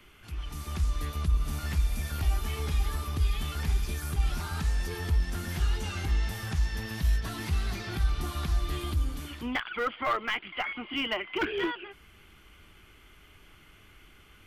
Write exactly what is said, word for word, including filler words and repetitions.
Number four, Michael Jackson Thriller.